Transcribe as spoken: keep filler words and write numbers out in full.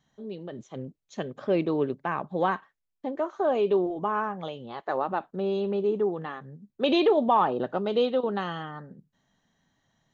เรื่องนี้เหมือนฉันฉันเคยดูหรือเปล่าเพราะว่าฉันก็เคยดูบ้างอะไรอย่างเงี้ยแต่ว่าแบบไม่ไม่ได้ดูนานไม่ได้ดูบ่อยแล้วก็ไม่ได้ดูนาน